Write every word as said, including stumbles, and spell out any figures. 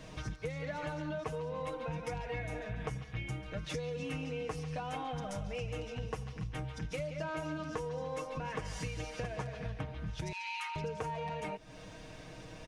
Get on the boat, my brother, the train is coming. Get on the boat, my sister.